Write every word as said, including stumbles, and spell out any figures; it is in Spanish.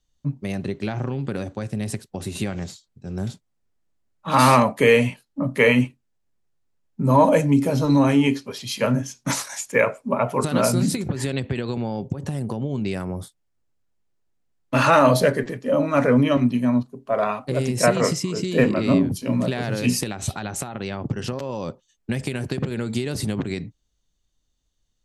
mediante Classroom, pero después tenés exposiciones, ¿entendés? Ah, ok, ok. No, en mi caso no hay exposiciones, este, af- O sea, no son afortunadamente. exposiciones, pero como puestas en común, digamos. Ajá, o sea que te, te da una reunión, digamos, que para Eh, sí, sí, platicar sí, el sí. tema, ¿no? eh, Sí, una cosa claro, es así. el az- al azar, digamos. Pero yo no es que no estoy porque no quiero, sino porque